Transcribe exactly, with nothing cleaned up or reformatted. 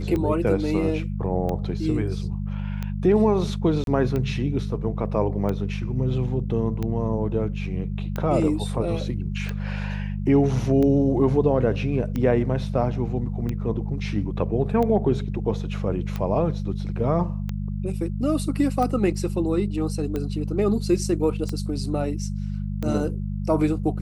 Rick and Morty também é... Pronto, isso, isso mesmo. Tem umas coisas mais antigas, também um catálogo mais antigo, mas eu vou dando uma olhadinha aqui. Cara, eu vou Isso, fazer o é. seguinte. Eu vou, eu vou dar uma olhadinha e aí mais tarde eu vou me comunicando contigo, tá bom? Tem alguma coisa que tu gosta de fazer, de falar antes de eu desligar? Perfeito. Não, eu só queria falar também, que você falou aí de uma série mais antiga também. Eu não sei se você gosta dessas coisas mais, ah, Não. talvez um pouco